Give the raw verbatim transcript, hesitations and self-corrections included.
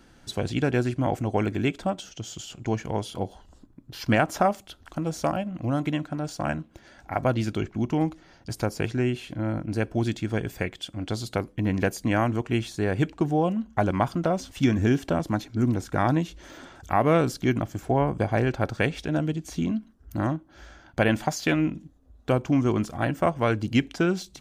Das weiß jeder, der sich mal auf eine Rolle gelegt hat. Das ist durchaus auch schmerzhaft, kann das sein, unangenehm kann das sein. Aber diese Durchblutung ist tatsächlich äh, ein sehr positiver Effekt. Und das ist da in den letzten Jahren wirklich sehr hip geworden. Alle machen das, vielen hilft das, manche mögen das gar nicht. Aber es gilt nach wie vor, wer heilt, hat Recht in der Medizin. Ja. Bei den Faszien, da tun wir uns einfach, weil die gibt es,